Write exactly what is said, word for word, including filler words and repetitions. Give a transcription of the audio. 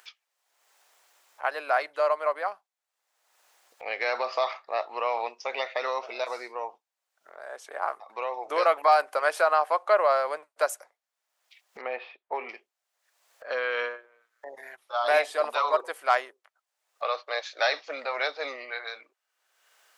هل اللعيب ده رامي ربيعة؟ إجابة صح. لا برافو، انت شكلك حلو قوي في اللعبة دي. برافو. ماشي يا عم، برافو. دورك بقى انت. ماشي انا هفكر و... وانت اسأل. ماشي قول لي. اه... ماشي يلا فكرت في لعيب. خلاص ماشي. لعيب في الدوريات ال...